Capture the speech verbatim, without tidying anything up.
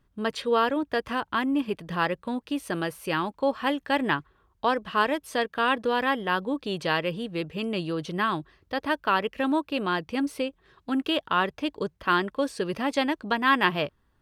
मछुआरों तथा अन्य हितधारकों की समस्याओं को हल करना और भारत सरकार द्वारा लागू की जा रही विभिन्न योजनाओं तथा कार्यक्रमों के माध्यम से उनके आर्थिक उत्थान को सुविधाजनक बनाना है।